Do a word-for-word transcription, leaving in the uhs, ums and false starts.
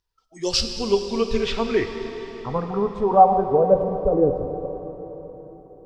ওই অসভ্য লোকগুলো থেকে সামলে আমার মনে হচ্ছে ওরা আমাদের গয়না চুরি চালিয়ে আছে।